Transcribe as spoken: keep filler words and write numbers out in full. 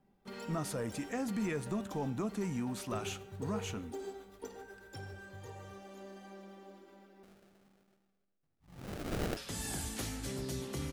на сайті ес бі ес крапка ком крапка ей ю слеш Russian.